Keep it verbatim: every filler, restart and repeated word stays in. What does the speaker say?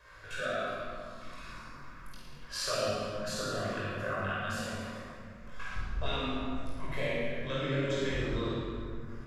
a trail. So I still definitely found that missing. Um, okay, let me know what you think of the